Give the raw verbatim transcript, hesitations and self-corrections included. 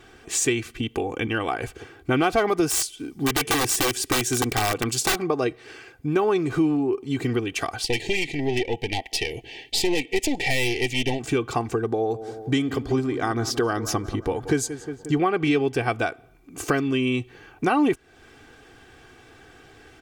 safe people in your life. Now, I'm not talking about this ridiculous safe spaces in college. I'm just talking about like knowing who you can really trust, like who you can really open up to. So like, it's okay if you don't feel comfortable being completely honest around some people, because you want to be able to have that friendly, not only